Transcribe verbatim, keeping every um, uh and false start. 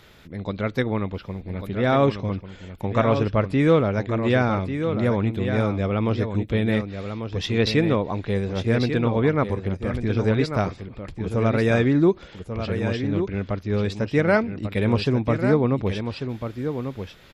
encontrarte bueno pues con, con afiliados, bueno, pues, con, con, con cargos del partido, la verdad que un día, partido, un día bonito, un día, un día donde hablamos de que U P N pues sigue siendo, aunque desgraciadamente no gobierna porque el Partido Socialista cruzó la raya de Bildu, pues seguimos siendo el primer partido de esta tierra y queremos ser un partido bueno pues queremos ser un partido bueno pues